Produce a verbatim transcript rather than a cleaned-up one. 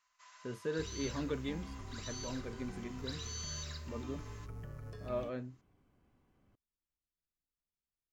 سلسلة ايه؟ هانجر جيمز، بحب هانجر جيمز جدا برضو. اه